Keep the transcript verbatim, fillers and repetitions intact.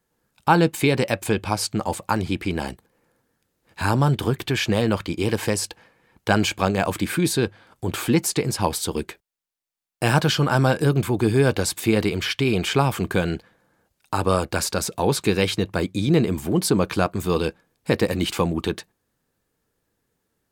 Alle Pferdeäpfel passten auf Anhieb hinein. Hermann drückte schnell noch die Erde fest, dann sprang er auf die Füße und flitzte ins Haus zurück. Er hatte schon einmal irgendwo gehört, dass Pferde im Stehen schlafen können, aber dass das ausgerechnet bei ihnen im Wohnzimmer klappen würde, hätte er nicht vermutet.